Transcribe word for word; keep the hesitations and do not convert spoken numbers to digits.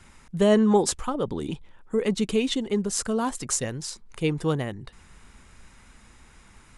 Then, most probably, her education in the scholastic sense came to an end.